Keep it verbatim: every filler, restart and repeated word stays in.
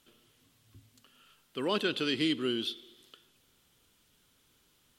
The writer to the Hebrews